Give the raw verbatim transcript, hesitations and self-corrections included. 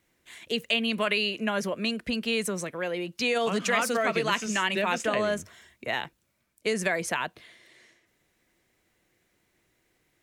If anybody knows what mink pink is, it was like a really big deal. I'm the dress was probably like ninety-five dollars. Yeah, it was very sad.